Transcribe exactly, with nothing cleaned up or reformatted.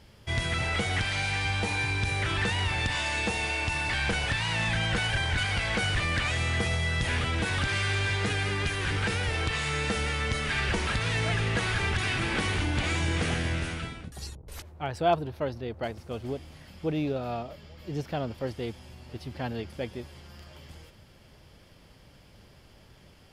All right, so after the first day of practice, Coach, what, what do you, uh, is this kind of the first day that you kind of expected?